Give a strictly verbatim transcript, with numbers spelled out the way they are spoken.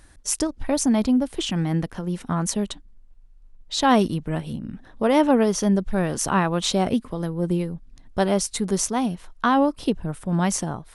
Still personating the fisherman, the Caliph answered, "Shaykh Ibrahim, whatever is in the purse I will share equally with you, but as to the slave, I will keep her for myself."